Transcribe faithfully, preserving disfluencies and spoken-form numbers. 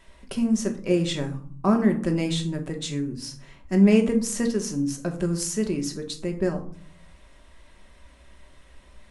Kings of Asia honored the nation of the Jews and made them citizens of those cities which they built.